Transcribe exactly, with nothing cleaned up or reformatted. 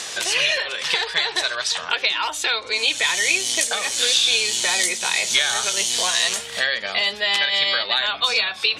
That's when you go to get crayons at a restaurant. Okay, also, we need batteries, because oh. we have to make these battery size. So yeah. There's at least one. There you go. And then, gotta keep her alive. Uh, oh yeah, baby